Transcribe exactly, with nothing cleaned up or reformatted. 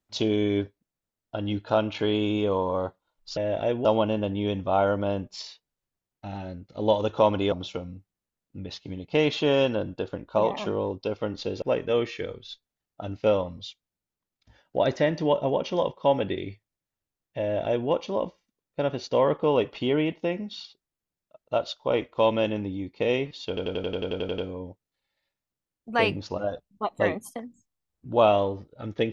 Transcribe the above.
to a new country or say I want someone in a new environment. And a lot of the comedy comes from miscommunication and different Yeah. cultural differences, like those shows and films. What I tend to wa I watch a lot of comedy. Uh, I watch a lot of kind of historical, like period things. That's quite common in the U K. So Like things like what, for like instance? well, I'm thinking.